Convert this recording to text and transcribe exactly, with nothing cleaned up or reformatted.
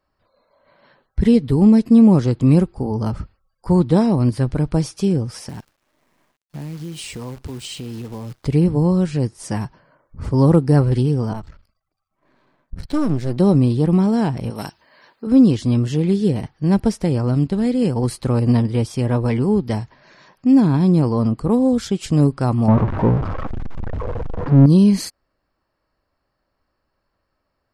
Придумать не может Меркулов, куда он запропастился. А еще пуще его тревожится Флор Гаврилов. В том же доме Ермолаева, в нижнем жилье, на постоялом дворе, устроенном для серого люда, нанял он крошечную каморку. Низ